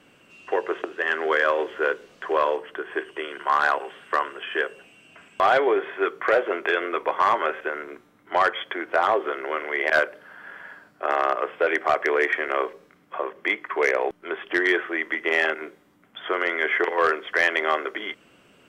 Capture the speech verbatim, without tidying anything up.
porpoises and whales at twelve to fifteen miles from the ship. I was uh, present in the Bahamas in March two thousand when we had uh, a steady population of, of beaked whales mysteriously began swimming ashore and stranding on the beach.